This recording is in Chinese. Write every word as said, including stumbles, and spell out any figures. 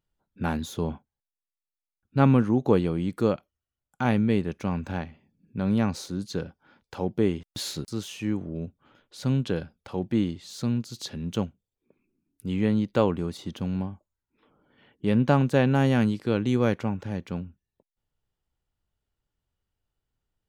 难说。那么如果有一个暧昧的状态，能让死者投备死之虚无，生者投必生之沉重，你愿意逗留其中吗？严当在那样一个例外状态中，